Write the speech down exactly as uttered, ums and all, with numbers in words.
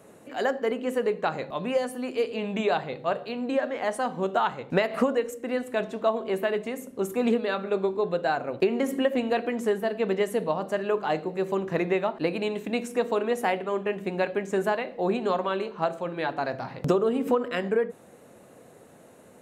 अलग तरीके से दिखता है। ऑब्वियसली ये इंडिया है और इंडिया में ऐसा होता है, मैं खुद एक्सपीरियंस कर चुका हूँ ये सारी चीज, उसके लिए मैं आप लोगों को बता रहा हूँ। इन डिस्प्ले फिंगरप्रिंट सेंसर की वजह से बहुत सारे लोग आईक्यू के फोन खरीदेगा, लेकिन इन्फिनिक्स के फोन में साइड माउंटेड फिंगरप्रिंट सेंसर है, वही नॉर्मली हर फोन में आता रहता है। दोनों ही फोन एंड्रॉइड